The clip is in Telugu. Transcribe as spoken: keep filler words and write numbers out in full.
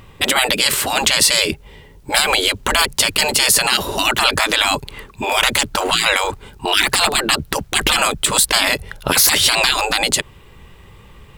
మేనేజ్మెంట్కి ఫోన్ చేసి మేము ఇప్పుడే చెక్ ఇన్ చేసిన హోటల్ గదిలో మురికి తువ్వాళ్ళు, మరకలు పడ్డ దుప్పట్లను చూస్తే అసహ్యంగా ఉందని చెప్పి